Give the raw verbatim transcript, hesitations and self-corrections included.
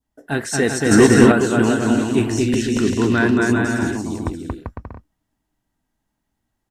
Accepte l'opération exige que Bowman soit